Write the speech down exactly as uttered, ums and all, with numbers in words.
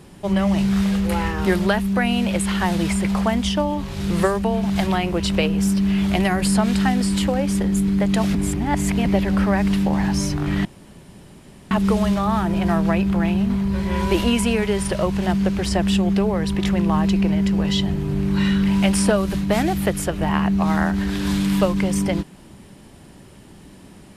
knowing. Wow. Your left brain is highly sequential, verbal, and language-based, and there are sometimes choices that don't that are correct for us. Have going on in our right brain, the easier it is to open up the perceptual doors between logic and intuition. Wow. And so the benefits of that are focused and